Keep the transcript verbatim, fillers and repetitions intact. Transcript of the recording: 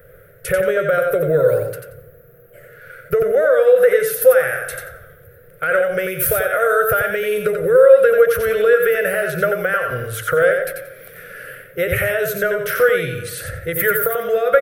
Tell me about the world. The world is flat. I don't mean flat earth, I mean the world in which we live in has no mountains, correct? It has no trees. If you're from Lubbock,